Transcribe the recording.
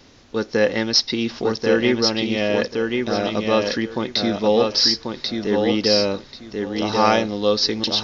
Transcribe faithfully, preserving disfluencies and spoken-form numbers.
with the M S P four thirty running at uh, above three point two volts. They read uh, they read the high and the low signal